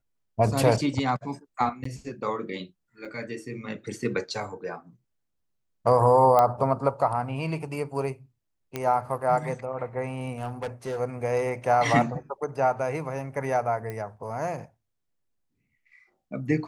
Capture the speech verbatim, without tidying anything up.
अच्छा सारी अच्छा। चीजें आंखों के सामने से दौड़ गई। लगा जैसे मैं फिर से बच्चा हो गया हूँ। ओहो, आप तो मतलब कहानी ही लिख दिए पूरी कि आंखों के आगे दौड़ गई, हम बच्चे बन गए। क्या बात है, तो कुछ ज्यादा ही भयंकर याद आ गई आपको है। अब देखो